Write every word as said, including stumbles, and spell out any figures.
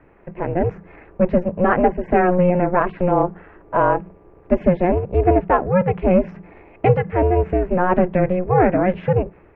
independence, which is not necessarily an irrational uh, decision. Even if that were the case, independence is not a dirty word, or it shouldn't